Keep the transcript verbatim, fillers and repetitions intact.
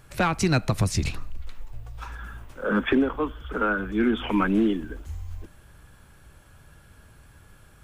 فاعطينا التفاصيل. فيما يخص فيروس حمى النيل